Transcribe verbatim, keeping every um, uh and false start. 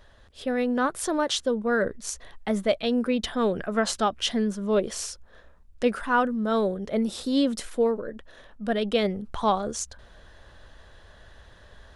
hearing not so much the words as the angry tone of Rostopchin's voice. The crowd moaned and heaved forward, but again paused.